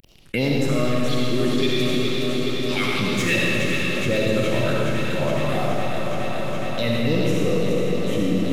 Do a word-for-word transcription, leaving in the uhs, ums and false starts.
In time to predict how content treads the heart of God. An intro to